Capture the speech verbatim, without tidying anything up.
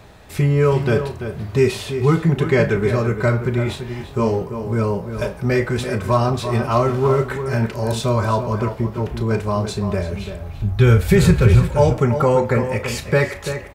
feel that this working together with other companies will, will make us advance in our work and also help other people to advance in theirs. The visitors of OpenCo can expect